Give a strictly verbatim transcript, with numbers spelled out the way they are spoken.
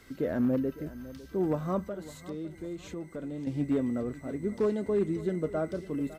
के एमएलए थे, तो वहां पर स्टेज पे शो करने नहीं दिया मुनव्वर फारूकी। कोई ना कोई रीजन बताकर पुलिस